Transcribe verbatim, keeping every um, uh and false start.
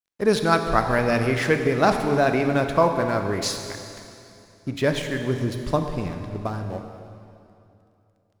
It is not proper that he should be left without even a token of respect." He gestured with his plump hand to the Bible.